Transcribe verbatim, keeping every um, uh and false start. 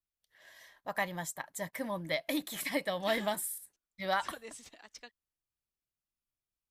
わかりました。じゃあ、クモンで行きたいと思います。では。そうですね。あ、近く